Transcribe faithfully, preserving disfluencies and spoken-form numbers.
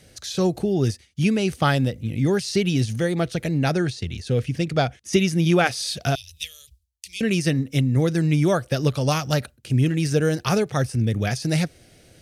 so cool is you may find that you know, your city is very much like another city. So if you think about cities in the U S, uh, there are communities in, in northern New York that look a lot like communities that are in other parts of the Midwest, and they have